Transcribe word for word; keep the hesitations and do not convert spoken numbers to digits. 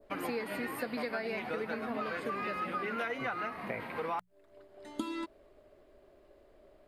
C S C सभी जगह ये एक्टिविटीज़ हम लोग शुरू कर रहे हैं।